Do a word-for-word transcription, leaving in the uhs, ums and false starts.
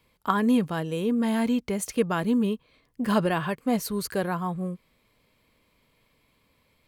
آنے والے معیاری ٹیسٹ کے بارے میں گھبراہٹ محسوس کر رہا ہوں۔